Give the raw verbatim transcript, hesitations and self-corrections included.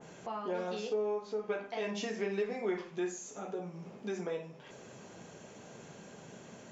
yeah, so so but and she's been living with this other this man